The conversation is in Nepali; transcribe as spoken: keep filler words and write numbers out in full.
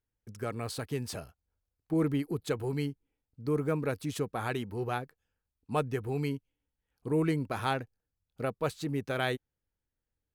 गर्न सकिन्छ, पूर्वी उच्चभूमि, दुर्गम र चिसो पाहाडी भूभाग, मध्यभूमि, रोलिङ पाहाड र पश्चिमी तराई।